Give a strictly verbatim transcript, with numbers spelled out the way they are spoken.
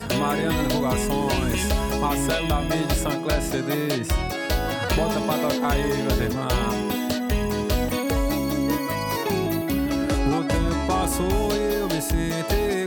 Mariana Divulgações, Marcelo da Mídia, Sancler C Ds. Bota pra tocar aí, meus irmãos. O tempo passou e eu me sinto